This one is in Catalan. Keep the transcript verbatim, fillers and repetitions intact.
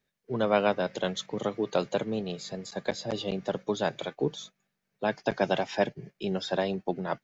Una vegada transcorregut el termini sense que s'haja interposat recurs, l'acte quedarà ferm i no serà impugnable.